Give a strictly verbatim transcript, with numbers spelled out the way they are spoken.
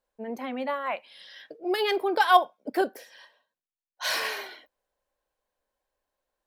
มันใช้ไม่ได้ ไม่งั้นคุณก็เอา คือ